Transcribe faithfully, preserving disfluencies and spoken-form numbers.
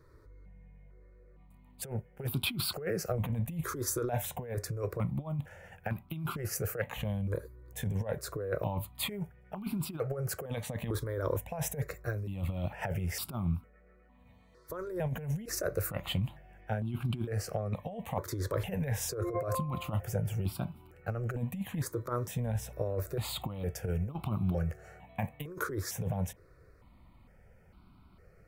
So with the two squares, I'm going to decrease the left square to zero point one and increase the friction to the right square of two. And we can see that one square looks like it was made out of plastic and the other heavy stone. Finally, I'm going to reset the friction, and you can do this on all properties by hitting this circle button, which represents reset. And I'm going to decrease the bounciness of this square to zero point one and increase the bounciness.